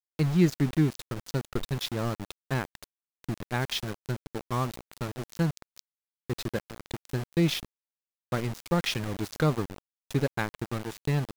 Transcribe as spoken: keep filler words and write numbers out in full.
and he is reduced from sense potentiality to act, through the action of sensible objects on his senses, into the act of sensation, by instruction or discovery, to the act of understanding,